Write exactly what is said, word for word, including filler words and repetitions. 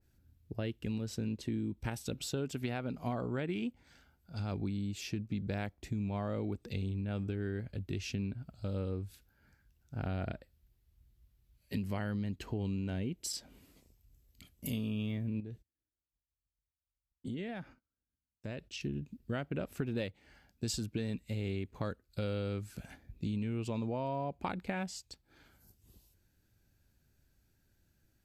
like and listen to past episodes if you haven't already. Uh, we should be back tomorrow with another edition of uh, Environmental Nights. And yeah, that should wrap it up for today. This has been a part of the Noodles on the Wall podcast.